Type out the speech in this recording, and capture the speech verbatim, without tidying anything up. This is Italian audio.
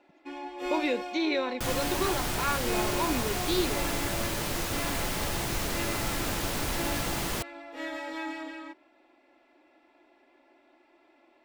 Oh mio Dio, ha riportato con la palla. Oh mio Dio.